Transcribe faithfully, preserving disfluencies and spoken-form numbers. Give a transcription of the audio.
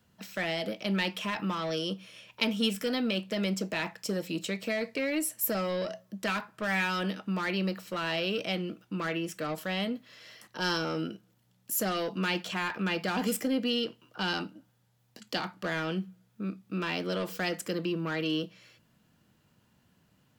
Fred and my cat Molly, and he's gonna make them into Back to the Future characters. So Doc Brown, Marty McFly, and Marty's girlfriend. Um, so my cat, my dog is gonna be um, Doc Brown. M- my little Fred's gonna be Marty.